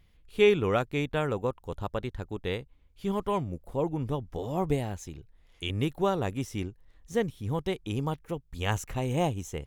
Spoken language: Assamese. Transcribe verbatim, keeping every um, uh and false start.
সেই ল'ৰাকেইটাৰ লগত কথা পাতি থাকোঁতে সিহঁতৰ মুখৰ গোন্ধ বৰ বেয়া আছিল। এনেকুৱা লাগিছিল যেন সিহঁতে এইমাত্ৰ পিঁয়াজ খাইহে আহিছে।